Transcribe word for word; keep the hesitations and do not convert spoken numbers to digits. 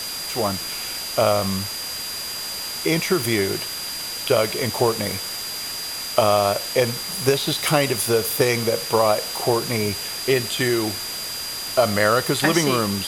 one, um, interviewed Doug and Courtney. Uh, and this is kind of the thing that brought Courtney into America's Living Rooms